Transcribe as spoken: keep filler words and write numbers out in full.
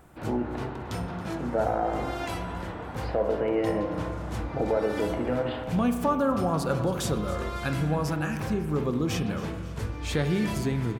My father was a boxer and he was an active revolutionary. Shahid Zainuddin.